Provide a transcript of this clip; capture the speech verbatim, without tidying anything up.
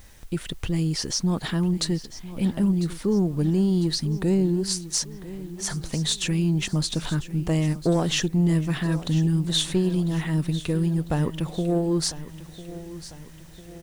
If the place is not haunted and only full with leaves and ghosts, something strange must have happened there, or I should never have the nervous feeling I have in going about the halls.